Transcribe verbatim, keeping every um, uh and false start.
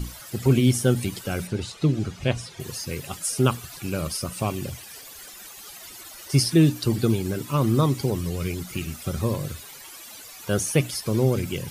och polisen fick därför stor press på sig att snabbt lösa fallet. Till slut tog de in en annan tonåring till förhör. Den sextonårige